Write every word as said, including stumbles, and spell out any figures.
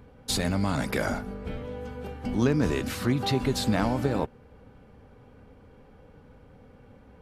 Santa Monica. Limited free tickets now available.